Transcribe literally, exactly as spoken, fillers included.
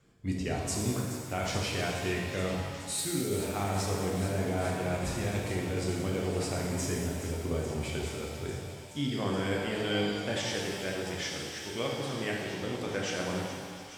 Mit játszunk? Társasjáték, szülőháza vagy melegágyát jelképező magyarországi cégnek a tulajdonos vezetője. Így van, én társasági tervezéssel is foglalkozom, játékok bemutatásában,